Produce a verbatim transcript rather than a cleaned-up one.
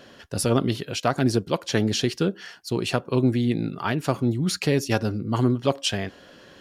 Das erinnert mich stark an diese Blockchain-Geschichte. So, ich habe irgendwie einen einfachen Use Case, ja, dann machen wir mit Blockchain.